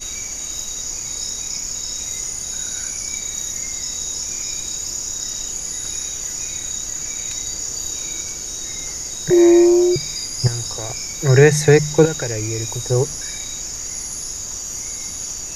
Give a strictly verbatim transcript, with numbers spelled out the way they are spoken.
うーん、なんか、俺は末っ子だから言えること